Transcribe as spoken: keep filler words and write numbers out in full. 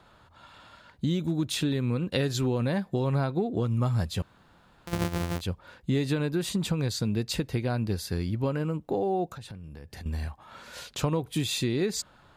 이구구칠님은 에즈원의 원하고 원망하죠. 예전에도 신청했었는데 채택이 안 됐어요. 이번에는 꼭 하셨는데 됐네요. 전옥주 씨